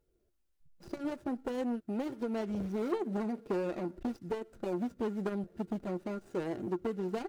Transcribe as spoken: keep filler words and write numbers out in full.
Sonia Fontaine, maire de Malizier, donc euh, en plus d'être vice-présidente petite enfance euh, de P deux A,